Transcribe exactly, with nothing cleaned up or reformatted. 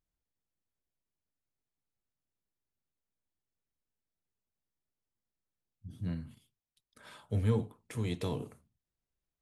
嗯，我没有注意到